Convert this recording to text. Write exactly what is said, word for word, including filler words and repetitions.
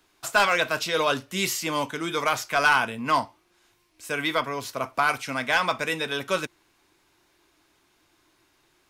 bastava il grattacielo altissimo che lui dovrà scalare, no. Serviva proprio strapparci una gamba per rendere le cose